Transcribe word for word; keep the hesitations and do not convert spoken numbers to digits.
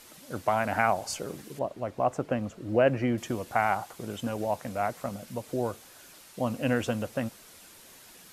or buying a house, or like lots of things wedge you to a path where there's no walking back from it before one enters into things